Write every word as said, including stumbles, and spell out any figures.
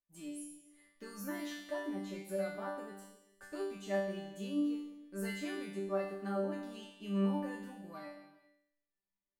десять. Ты узнаешь, как начать зарабатывать, кто печатает деньги, зачем люди платят налоги и многое другое.